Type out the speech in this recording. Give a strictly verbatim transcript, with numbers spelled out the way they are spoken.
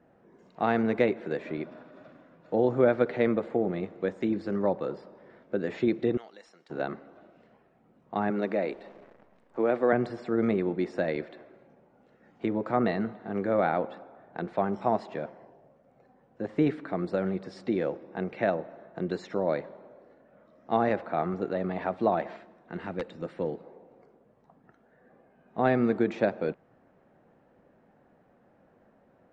I am the gate for the sheep. All who ever came before me were thieves and robbers, but the sheep did not listen to them. I am the gate. Whoever enters through me will be saved. He will come in and go out and find pasture. The thief comes only to steal and kill and destroy. I have come that they may have life and have it to the full. I am the good shepherd.